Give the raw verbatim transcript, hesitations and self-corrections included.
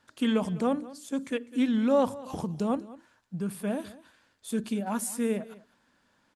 qu'il leur donne ce qu'il leur ordonne de faire, ce qui est assez